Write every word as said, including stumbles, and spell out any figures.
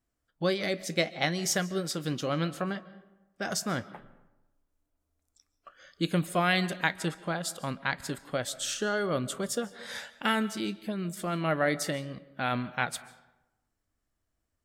Were you able to get any semblance of enjoyment from it? Let us know. You can find ActiveQuest on ActiveQuest Show on Twitter, and you can find my writing um, at